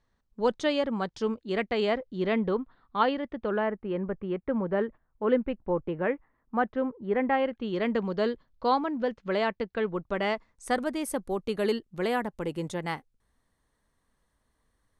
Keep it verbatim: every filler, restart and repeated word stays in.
ஒற்றையர் மற்றும் இரட்டையர் இரண்டும் ஆயிரத்து தொள்ளாயிரத்து எண்பத்தி எட்டு முதல் ஒலிம்பிக் போட்டிகள் மற்றும் இரண்டாயிரத்து இரண்டு முதல் காமன்வெல்த் விளையாட்டுகள் உட்பட சர்வதேச போட்டிகளில் விளையாடப்படுகின்றன.